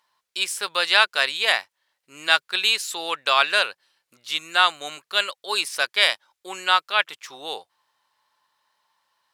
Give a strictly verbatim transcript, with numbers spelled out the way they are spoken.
इस बजह करियै नकली सौ डालर जिन्ना मुमकन होई सकै उन्ना घट्ट छुहो।